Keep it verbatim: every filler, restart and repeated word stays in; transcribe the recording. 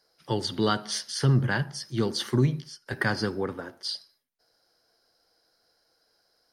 Els blats sembrats i els fruits a casa guardats.